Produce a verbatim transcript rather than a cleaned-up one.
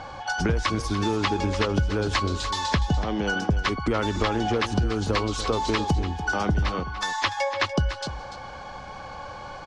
Blessings to those that deserve blessings. Amen. Ik ben aan die bal niet uit te doen, dat we stop in. Amen.